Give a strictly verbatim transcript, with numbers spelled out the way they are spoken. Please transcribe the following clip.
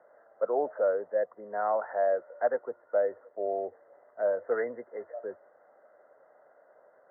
but also that we now have adequate space for uh, forensic experts